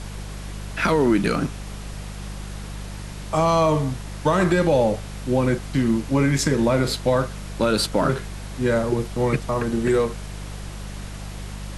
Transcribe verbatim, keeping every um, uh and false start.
How are we doing? Um, Brian Daboll wanted to, what did he say, light a spark? Light a spark. With, yeah, with one of Tommy DeVito.